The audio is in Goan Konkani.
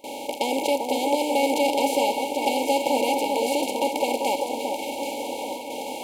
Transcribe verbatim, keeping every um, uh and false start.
आमचें काम म्हणजे आसा तांकां खरेंच बसूच उपकारतात.